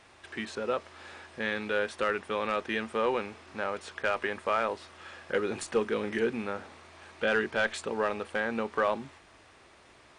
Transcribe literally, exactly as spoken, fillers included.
piece set up, and I started filling out the info, and now it's copying files. Everything's still going good, and the battery pack's still running the fan, no problem.